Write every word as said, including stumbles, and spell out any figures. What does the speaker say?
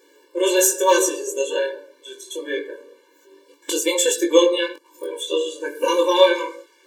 Różne sytuacje się zdarzają w życiu człowieka. Przez większość tygodnia, powiem szczerze, że tak planowałem